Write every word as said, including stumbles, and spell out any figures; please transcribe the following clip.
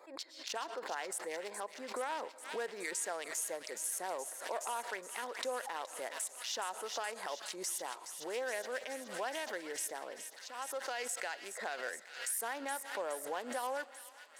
Shopify's there to help you grow. Whether you're selling scented soap or offering outdoor outfits, Shopify helps you sell. Wherever and whatever you're selling, Shopify's got you covered. Sign up for a one dollar